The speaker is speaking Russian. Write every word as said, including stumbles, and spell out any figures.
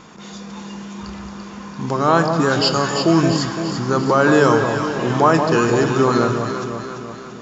братья Шахунц заболел, у матери ребенок.